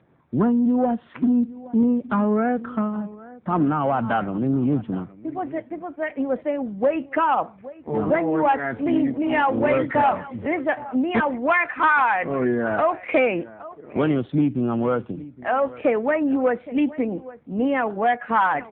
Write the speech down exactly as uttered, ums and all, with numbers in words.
When you are sleeping, I work hard. Time now, I don't know. People say, people say, he was saying, wake up. Oh, when you are asleep, me, I wake up. This is, me, I work hard. Oh, yeah. Okay. When you're sleeping, I'm working. Okay, when you are sleeping, me, I work hard.